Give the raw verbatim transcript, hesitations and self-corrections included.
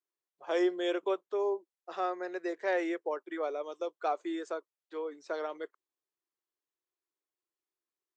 भाई मेरे को तो, हाँ मैंने देखा है ये पॉटरी वाला, मतलब काफी ऐसा जो इंस्टाग्राम में।